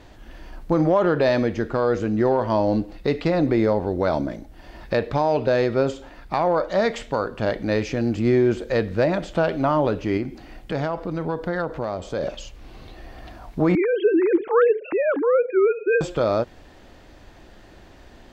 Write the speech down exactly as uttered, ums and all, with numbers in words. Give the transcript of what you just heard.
When water damage occurs in your home, it can be overwhelming. At Paul Davis, our expert technicians use advanced technology to help in the repair process. We use an infrared camera to assist us